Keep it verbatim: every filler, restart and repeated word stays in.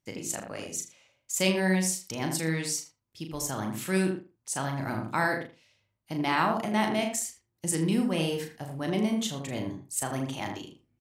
city subways. Singers, dancers, people selling fruit, selling their own art. And now in that mix is a new wave of women and children selling candy.